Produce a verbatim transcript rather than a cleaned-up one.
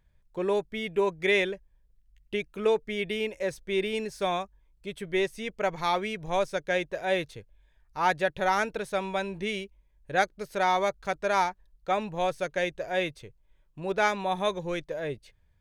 Clopidogrel ticlopidine aspirin सँ किछु बेसी प्रभावी भऽ सकैत अछि आ जठरान्त्र सम्बन्धी रक्तस्रावक खतरा कम भऽ सकैत अछि, मुदा महग होइत अछि।